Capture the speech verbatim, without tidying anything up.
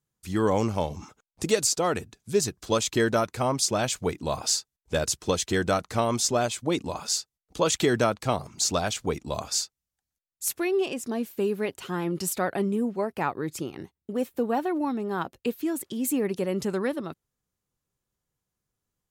for your own home. To get started, visit plushcare.com slash weight loss. That's plushcare.com slash weight loss. plushcare.com slash weight loss. Spring is my favorite time to start a new workout routine. With the weather warming up, it feels easier to get into the rhythm of